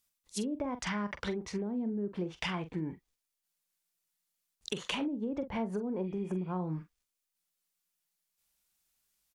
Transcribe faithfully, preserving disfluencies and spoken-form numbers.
Jeder Tag bringt neue Möglichkeiten. Ich kenne jede Person in diesem Raum.